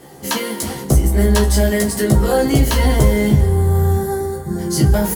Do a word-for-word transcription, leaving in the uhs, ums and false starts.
If c'est le challenge de bonifier, j'ai pas